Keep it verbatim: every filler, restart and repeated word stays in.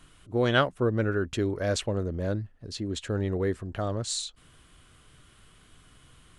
"Going out for a minute or two?" asked one of the men as he was turning away from Thomas.